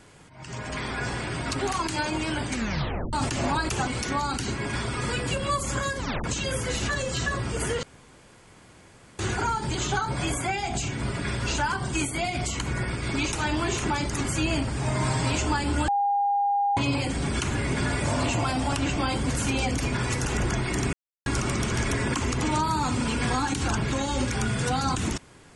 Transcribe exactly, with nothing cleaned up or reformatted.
Doamne, Anielă, Maica, Doamne, uite mă, frate, cincizeci și șase, șaptezeci, frate, șaptezeci, șaptezeci, nici mai mult și mai puțin, nici mai mult, nici mai mult, nici mai puțin. Doamne, Maica, Domnul, Doamne.